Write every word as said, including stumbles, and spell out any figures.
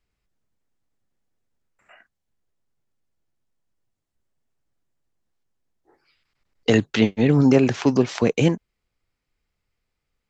El primer mundial de fútbol fue en...